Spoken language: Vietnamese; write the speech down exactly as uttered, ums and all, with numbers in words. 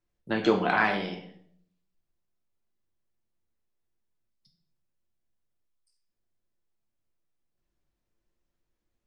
Nói chung là ai